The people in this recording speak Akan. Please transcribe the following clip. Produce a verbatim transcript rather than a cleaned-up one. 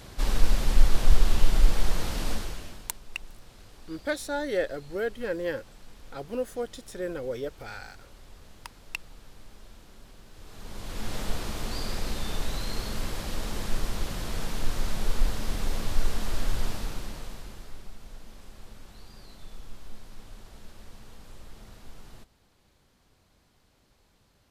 Mpesa ye abuaduane a abonofo titere na woye pa.